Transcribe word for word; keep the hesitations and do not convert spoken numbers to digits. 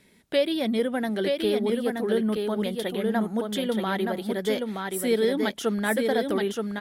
பெரிய நிறுவனங்களுக்கு உரிய தொழில்நுட்பம் என்ற எண்ணம் முற்றிலும் மாறி வருகிறது. சிறு மற்றும் நடுத்தர தொழில்